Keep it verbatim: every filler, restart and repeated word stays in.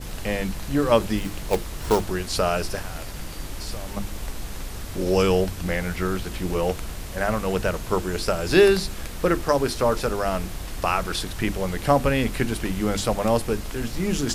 and you're of the appropriate size to have some loyal managers, if you will. And I don't know what that appropriate size is, but it probably starts at around five or six people in the company. It could just be you and someone else, but there's usually